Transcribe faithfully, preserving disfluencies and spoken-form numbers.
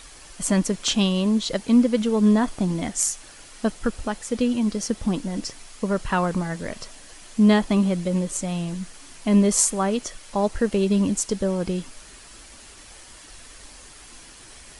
a sense of change, of individual nothingness, of perplexity and disappointment overpowered Margaret. Nothing had been the same, and this slight, all-pervading instability